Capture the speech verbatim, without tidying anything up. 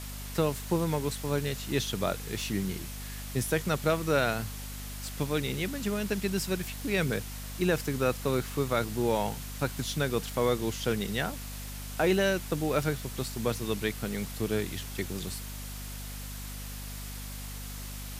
to wpływy mogą spowalniać jeszcze bardziej, silniej. Więc tak naprawdę spowolnienie będzie momentem, kiedy zweryfikujemy, ile w tych dodatkowych wpływach było faktycznego, trwałego uszczelnienia, a ile to był efekt po prostu bardzo dobrej koniunktury i szybkiego wzrostu.